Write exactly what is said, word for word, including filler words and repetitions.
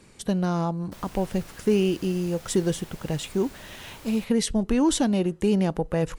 ώστε να αποφευχθεί η οξύδωση του κρασιού. Ε, χρησιμοποιούσαν ερητίνη από πεύκο